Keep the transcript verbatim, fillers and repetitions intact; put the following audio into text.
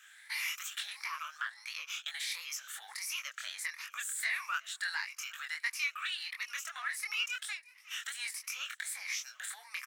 He came down on Monday in a chaise and four to see the place, and was so much delighted with it that he agreed with Mister Morris immediately that he is to take possession before Mick